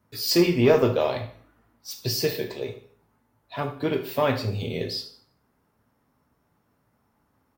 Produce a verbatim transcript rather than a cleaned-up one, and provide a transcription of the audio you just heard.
To see the other guy, specifically, how good at fighting he is.